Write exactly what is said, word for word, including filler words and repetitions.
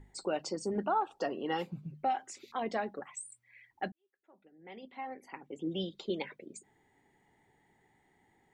squirters in the bath, don't you know? But I digress. A big problem many parents have is leaky nappies.